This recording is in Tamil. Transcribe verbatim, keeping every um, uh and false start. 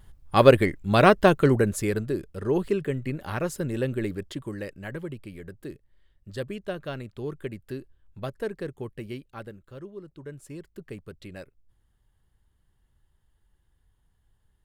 அவர்கள் மராத்தாக்களுடன் சேர்ந்து ரோஹில்கண்டின் அரச நிலங்களை வெற்றிகொள்ள நடவடிக்கை எடுத்து, ஜபிதா கானை தோற்கடித்து பத்தர்கர் கோட்டையை அதன் கருவூலத்துடன் சேர்த்துக் கைப்பற்றினர்.